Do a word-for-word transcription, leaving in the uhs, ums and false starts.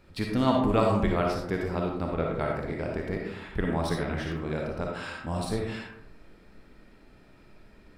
जितना बुरा हम बिगाड़ सकते थे हाल उतना बुरा बिगाड़ करके गाते थे। फिर वहाँ से गाना शुरू हो जाता था, वहाँ से